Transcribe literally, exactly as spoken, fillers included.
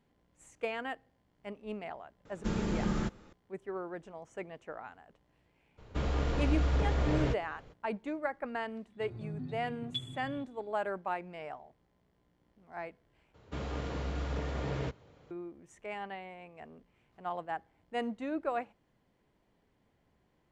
scan it, and email it as a P D F with your original signature on it. If you can't do that, I do recommend that you then send the letter by mail, right? Scanning and, and all of that. Then do go ahead